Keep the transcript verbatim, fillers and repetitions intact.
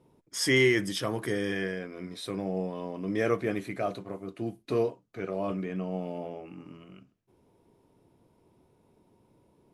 Sì, diciamo che mi sono, non mi ero pianificato proprio tutto, però almeno, mh,